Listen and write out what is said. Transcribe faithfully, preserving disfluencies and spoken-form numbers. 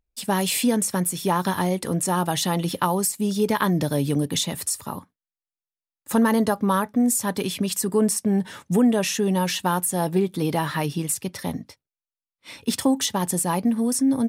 war ich vierundzwanzig Jahre alt und sah wahrscheinlich aus wie jede andere junge Geschäftsfrau. Von meinen Doc Martens hatte ich mich zugunsten wunderschöner schwarzer Wildleder-High Heels getrennt. Ich trug schwarze Seidenhosen und